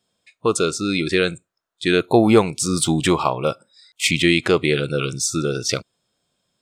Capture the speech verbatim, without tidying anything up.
或者是有些人觉得够用知足就好了，取决于个别人的人士的想法。